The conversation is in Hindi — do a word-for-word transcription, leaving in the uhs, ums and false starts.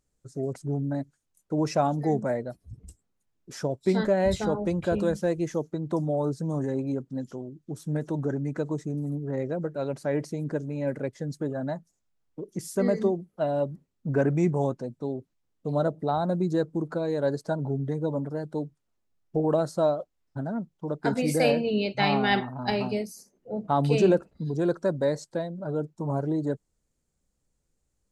फोर्ट्स घूमना है तो वो शाम को हो हम्म। पाएगा। शॉपिंग का है, अच्छा शॉपिंग का ओके। तो ऐसा है कि शॉपिंग तो मॉल्स में हो जाएगी अपने, तो उसमें तो गर्मी का कोई सीन नहीं रहेगा। बट अगर साइट सीइंग करनी है, अट्रैक्शंस पे जाना है, तो इस समय हम्म। तो आ, गर्मी बहुत है। तो तुम्हारा प्लान अभी जयपुर का या राजस्थान घूमने का बन रहा है तो थोड़ा सा, है ना, थोड़ा अभी पेचीदा सही है। नहीं है टाइम, हाँ हाँ आई हाँ गेस। हाँ, ओके। मुझे लग मुझे लगता है बेस्ट टाइम अगर तुम्हारे लिए जब